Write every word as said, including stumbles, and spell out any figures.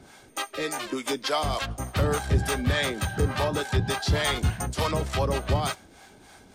and do your job. Earth is the name, Ben Baller did the chain, Torno for the watt.